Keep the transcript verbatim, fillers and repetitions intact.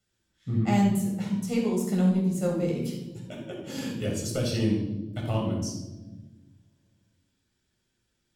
and tables can only be so big. Yes, especially in apartments.